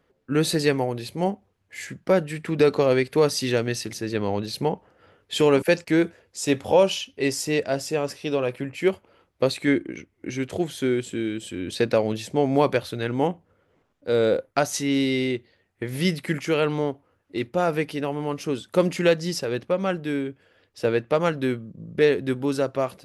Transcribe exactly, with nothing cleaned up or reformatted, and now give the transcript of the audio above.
Le seizième arrondissement, je suis pas du tout d'accord avec toi, si jamais c'est le seizième arrondissement, sur le fait que c'est proche et c'est assez inscrit dans la culture, parce que je je trouve ce, ce- ce- cet arrondissement, moi personnellement, euh, assez vide culturellement et pas avec énormément de choses. Comme tu l'as dit, ça va être pas mal de, ça va être pas mal de, be- de beaux apparts